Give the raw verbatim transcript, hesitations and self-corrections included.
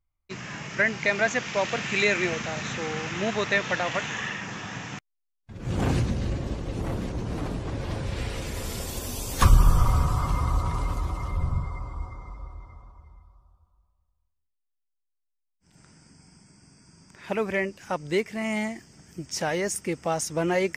Front camera से proper clear नहीं होता, सो मूव होते हैं फटाफट। हेलो फ्रेंड, आप देख रहे हैं जायस के पास बना एक